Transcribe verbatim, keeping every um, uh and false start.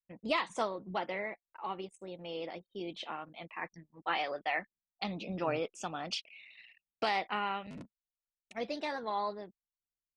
Yeah, so weather obviously made a huge um impact on why I live there and enjoyed Mm. it so much. But um I think out of all the